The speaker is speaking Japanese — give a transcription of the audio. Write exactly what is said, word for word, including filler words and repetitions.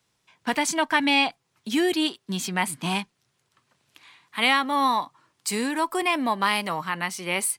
私の加盟有利にしますね。あれはもうじゅうろくねんも前のお話です。